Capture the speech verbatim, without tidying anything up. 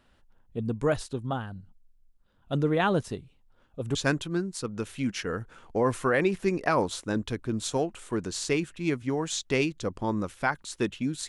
in the breast of man, and the reality of the sentiments of the future, or for anything else than to consult for the safety of your state upon the facts that you see